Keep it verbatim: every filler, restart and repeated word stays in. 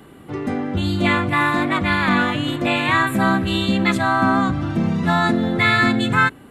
嫌がらないで遊びましょう。どんなに